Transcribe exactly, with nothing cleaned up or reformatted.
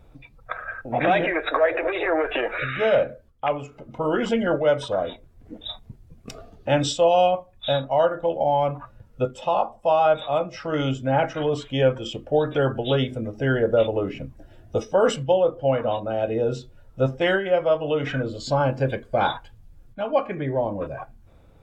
Well, thank you. It's great to be here with you. Good. I was perusing your website and saw an article on the top five untruths naturalists give to support their belief in the theory of evolution. The first bullet point on that is the theory of evolution is a scientific fact. Now, what can be wrong with that?